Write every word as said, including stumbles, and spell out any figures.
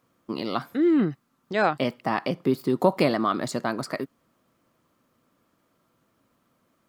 mm, joo. Että et pystyy kokeilemaan myös jotain, koska